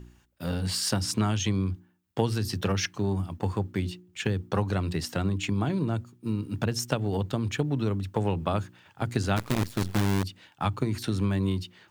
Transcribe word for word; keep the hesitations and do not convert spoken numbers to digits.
sa snažím pozrieť si trošku a pochopiť, čo je program tej strany, či majú na predstavu o tom, čo budú robiť po voľbách, aké zákony chcú zmeniť, ako ich chcú zmeniť.